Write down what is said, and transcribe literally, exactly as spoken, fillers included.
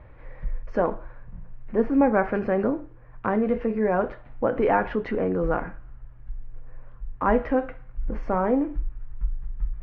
So this is my reference angle. I need to figure out what the actual two angles are. I took the sine